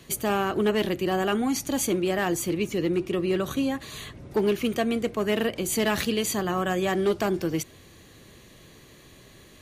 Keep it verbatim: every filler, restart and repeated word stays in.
Esta, una vez retirada la muestra, se enviará al servicio de microbiología con el fin también de poder eh, ser ágiles a la hora ya no tanto de